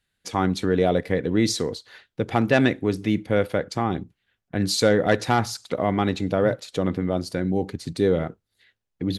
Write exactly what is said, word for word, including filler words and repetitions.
time to really allocate the resource. The pandemic was the perfect time. And so I tasked our managing director, Jonathan Van Stone Walker, to do it. It was